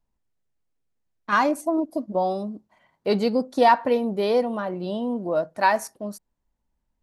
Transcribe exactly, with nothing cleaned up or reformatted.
Ah, isso é muito bom. Eu digo que aprender uma língua traz